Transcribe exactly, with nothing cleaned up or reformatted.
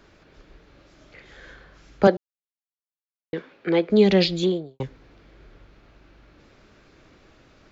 на дне рождения